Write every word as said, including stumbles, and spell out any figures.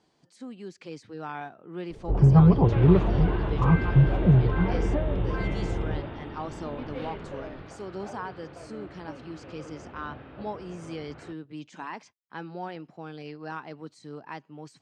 Two use cases we are really focusing on in terms of individual content is the E V touring and also the walk tour. So those are the two kind of use cases are more easier to be tracked. And more importantly, we are able to add most